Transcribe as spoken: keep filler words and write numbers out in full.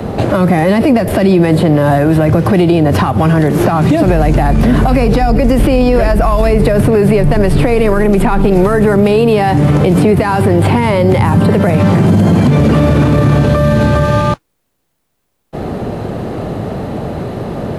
Okay, and I think that study you mentioned, uh, it was like liquidity in the top one hundred stocks, yeah. something like that. Okay, Joe, good to see you. As always, Joe Saluzzi of Themis Trading. We're going to be talking merger mania in two thousand ten after the break.